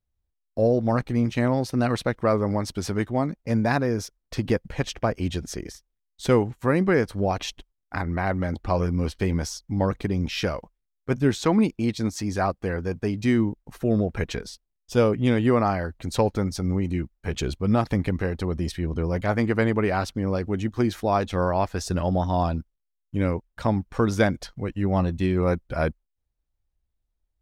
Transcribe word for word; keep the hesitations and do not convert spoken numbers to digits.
all marketing channels in that respect rather than one specific one, and that is to get pitched by agencies. So for anybody that's watched, and Mad Men's probably the most famous marketing show, but there's so many agencies out there that they do formal pitches. So, you know, you and I are consultants and we do pitches, but nothing compared to what these people do. Like, I think if anybody asked me, like, would you please fly to our office in Omaha and, you know, come present what you want to do, I, I